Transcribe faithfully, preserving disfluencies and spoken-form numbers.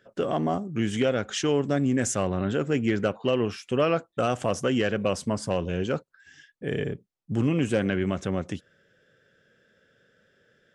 ama rüzgar akışı oradan yine sağlanacak ve girdaplar oluşturarak daha fazla yere basma sağlayacak. Bunun üzerine bir matematik